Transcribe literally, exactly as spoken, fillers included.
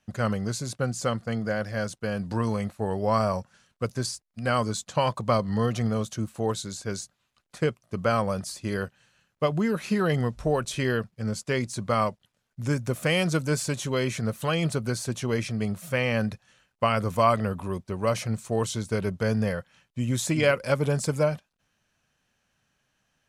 coming. This has been something that has been brewing for a while, but this now this talk about merging those two forces has tipped the balance here. But we're hearing reports here in the States about the, the fans of this situation, the flames of this situation being fanned by the Wagner Group, the Russian forces that have been there. Do you see evidence of that?